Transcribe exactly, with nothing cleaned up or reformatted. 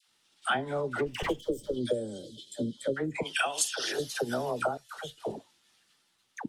I know good kisses and bad, and everything else there is to know about Crystal.